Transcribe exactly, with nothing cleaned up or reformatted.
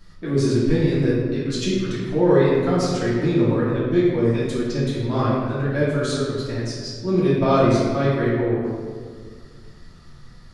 It was his opinion that it was cheaper to quarry and concentrate lean ore in a big way than to attempt to mine under adverse circumstances, limited bodies of high-grade ore.